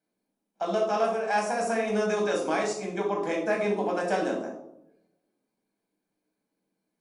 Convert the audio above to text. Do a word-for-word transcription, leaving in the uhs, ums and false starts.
अल्लाह ताला फिर ऐसा ऐसा इन्हें दे होते आजमाइश इनके ऊपर फेंकता है कि इनको पता चल जाता है।